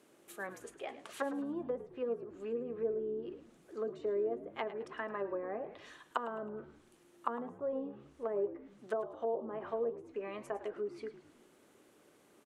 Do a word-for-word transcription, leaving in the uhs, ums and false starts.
firms the skin. For me, this feels really, really luxurious every time I wear it. Um, honestly, like the whole, my whole experience at the Hoosuit